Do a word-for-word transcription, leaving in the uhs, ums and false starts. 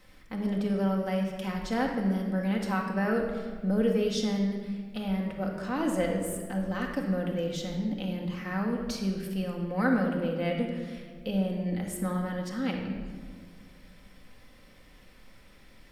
I'm going to do a little life catch-up, and then we're going to talk about motivation and what causes a lack of motivation and how to feel more motivated in a small amount of time.